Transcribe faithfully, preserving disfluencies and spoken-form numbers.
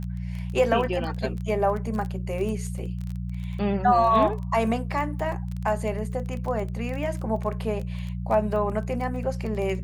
Y es la Sí, última que, Jonathan. y es la última que te viste. No, Ujú. a mí me encanta hacer este tipo de trivias, como porque cuando uno tiene amigos que le